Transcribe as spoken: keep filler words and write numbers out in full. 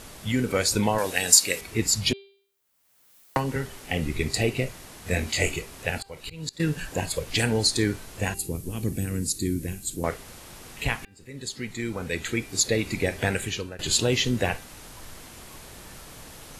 universe, the moral landscape. It's just stronger, and you can take it, then take it. That's what kings do. That's what generals do. That's what robber barons do. That's what captains of industry do when they tweak the state to get beneficial legislation. That